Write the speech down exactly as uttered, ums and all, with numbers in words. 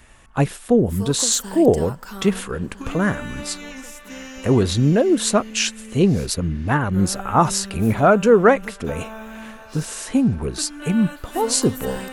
I formed a score different plans. There was no such thing as a man's asking her directly. The thing was impossible.